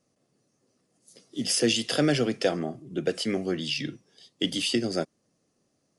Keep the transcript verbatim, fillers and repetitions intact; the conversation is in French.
Il s'agit très majoritairement de bâtiments religieux, édifiés dans un